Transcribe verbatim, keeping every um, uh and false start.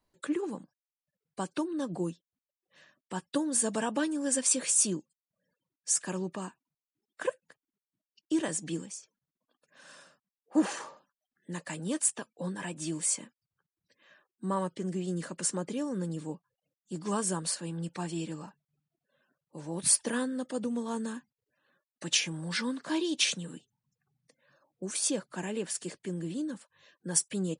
клювом, потом ногой, потом забарабанил изо всех сил. Скорлупа крык и разбилась. Уф! Наконец-то он родился. Мама-пингвиниха посмотрела на него и глазам своим не поверила. «Вот странно», — подумала она, — «почему же он коричневый? У всех королевских пингвинов на спине